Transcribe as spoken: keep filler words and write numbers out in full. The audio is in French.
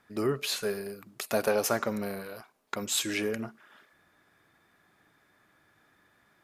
d'eux, puis c'est c'est intéressant comme, euh, comme sujet, là.